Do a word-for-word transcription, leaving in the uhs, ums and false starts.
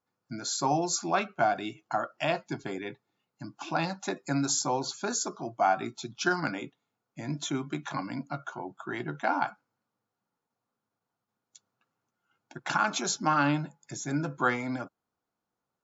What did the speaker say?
and the soul's light body are activated and planted in the soul's physical body to germinate into becoming a co-creator God. The conscious mind is in the brain of